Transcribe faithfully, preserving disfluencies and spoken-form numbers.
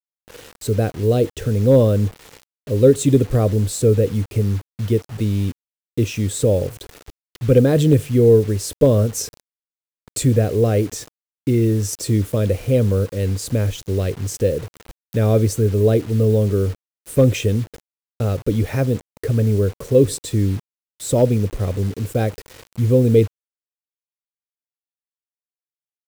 So that light turning on alerts you to the problem so that you can get the issue solved. But imagine if your response to that light is to find a hammer and smash the light instead. Now, obviously, the light will no longer function, uh, but you haven't come anywhere close to solving the problem. In fact, you've only made